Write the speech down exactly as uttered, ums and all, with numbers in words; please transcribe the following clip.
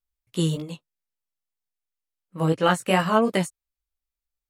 kiinni. Voit laskea halutessa